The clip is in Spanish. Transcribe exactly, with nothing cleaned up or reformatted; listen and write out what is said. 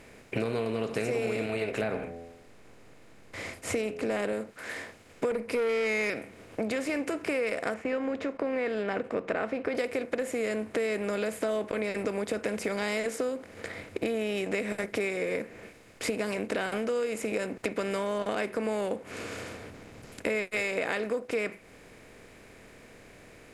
No, no, no lo tengo sí. muy, muy en claro. Sí, claro. Porque yo siento que ha sido mucho con el narcotráfico, ya que el presidente no le ha estado poniendo mucha atención a eso y deja que sigan entrando y sigan, tipo, no hay como eh, algo que